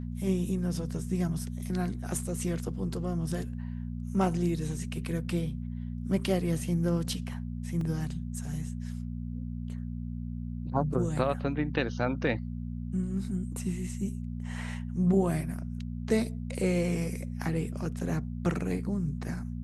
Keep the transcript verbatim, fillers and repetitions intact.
eh, y nosotras, digamos, en al- hasta cierto punto podemos ser más libres, así que creo que me quedaría siendo chica, sin dudar, ¿sabes? Ah, pues está Bueno, bastante interesante. ujú, sí, sí, sí. Bueno, te eh, haré otra pregunta.